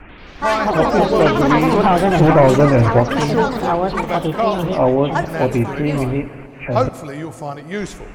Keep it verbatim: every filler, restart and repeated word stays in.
Hopefully you'll find it useful.